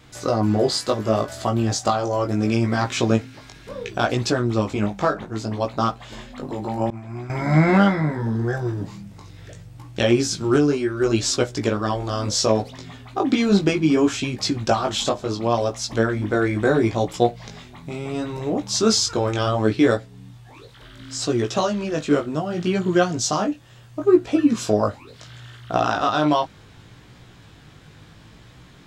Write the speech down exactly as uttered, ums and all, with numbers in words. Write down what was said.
uh, most of the funniest dialogue in the game, actually, uh, in terms of, you know, partners and whatnot. Go, go, go, go. Yeah, he's really, really swift to get around on, so abuse Baby Yoshi to dodge stuff as well. That's very, very, very helpful. And what's this going on over here? So you're telling me that you have no idea who got inside? What do we pay you for? Uh, I'm off.